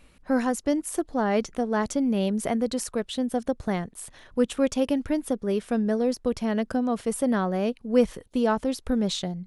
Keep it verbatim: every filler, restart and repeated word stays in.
Her husband supplied the Latin names and the descriptions of the plants, which were taken principally from Miller's Botanicum Officinale, with the author's permission.